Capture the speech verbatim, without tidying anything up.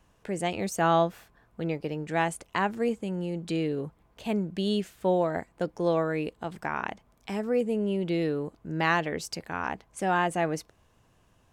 present yourself, when you're getting dressed, everything you do can be for the glory of God. Everything you do matters to God. So as I was